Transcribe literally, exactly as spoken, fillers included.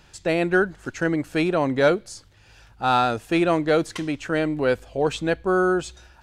Standard for trimming feet on goats. Uh, feet on goats can be trimmed with horse nippers,